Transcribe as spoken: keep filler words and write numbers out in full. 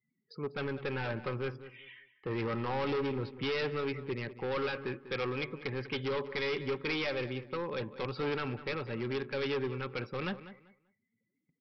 absolutamente nada. Entonces, te digo, no le vi los pies, no vi si tenía cola, te, pero lo único que sé es que yo cre, yo creí haber visto el torso de una mujer, o sea, yo vi el cabello de una persona,